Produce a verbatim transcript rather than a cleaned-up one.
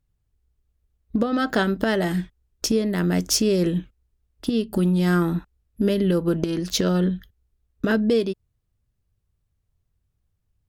Boma Kampala tye namba acel ki i kunyango me lobo del col ma bedi